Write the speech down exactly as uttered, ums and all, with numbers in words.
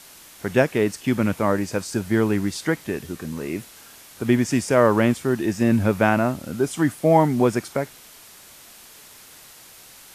For decades, Cuban authorities have severely restricted who can leave. The B B C's Sarah Rainsford is in Havana. This reform was expected.